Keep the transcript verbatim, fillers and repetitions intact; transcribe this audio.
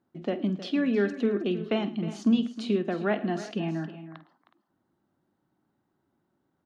the interior through a vent and sneak to the retina scanner.